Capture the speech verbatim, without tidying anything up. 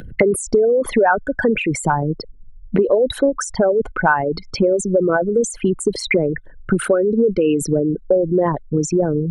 And still, throughout the countryside, the old folks tell with pride tales of the marvelous feats of strength performed in the days when Old Matt was young.